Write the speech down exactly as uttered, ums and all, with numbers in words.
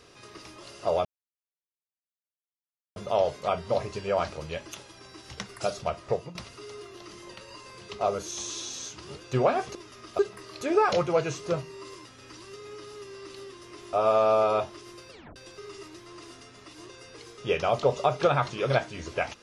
Oh, I'm... Oh, I'm not hitting the icon yet. That's my problem. I was... Do I have to do that, or do I just... Uh... uh... Yeah, no, I've got... I'm gonna have to... I'm gonna have to use a dash.